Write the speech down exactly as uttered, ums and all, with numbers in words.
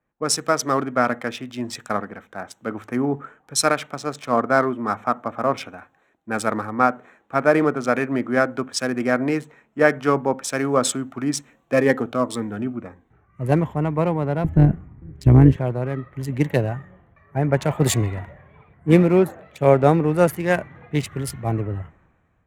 با سپس مورد بهره‌کشی جنسی قرار گرفته است. به گفته او پسرش پس از چهارده روز موفق به فرار شده. نظر محمد پدری متضرر میگوید دو پسر دیگر نیز یک جا با پسر او از سوی پلیس در یک اتاق زندانی بودند. از همین خانه بارو مادر رفته چمن شهرداری پلیس گیر کرده. همین بچه خودش میگه امروز چهاردهم روز است دیگه پیش پلیس بنده بوده.